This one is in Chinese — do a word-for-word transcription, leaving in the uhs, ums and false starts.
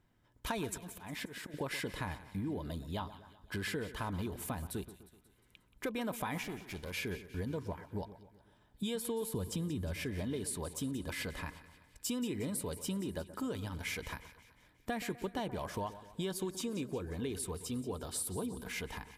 他也曾凡事受过试探，与我们一样，只是他没有犯罪。这边的凡事指的是人的软弱。耶稣所经历的是人类所经历的试探，经历人所经历的各样的试探，但是不代表说耶稣经历过人类所经过的所有的试探。